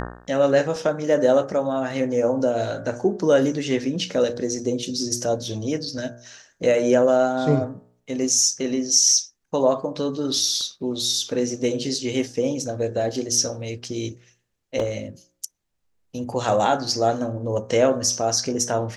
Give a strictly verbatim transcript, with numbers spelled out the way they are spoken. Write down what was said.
ela leva a família dela para uma reunião da, da cúpula ali do G vinte, que ela é presidente dos Estados Unidos, né? E aí ela, Sim. eles, eles colocam todos os presidentes de reféns, na verdade, eles são meio que encurralados lá no, no hotel, no espaço que eles estavam